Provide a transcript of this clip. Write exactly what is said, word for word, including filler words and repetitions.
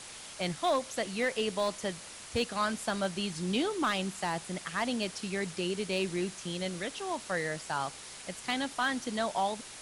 in hopes that you're able to take on some of these new mindsets and adding it to your day-to-day routine and ritual for yourself. It's kind of fun to know all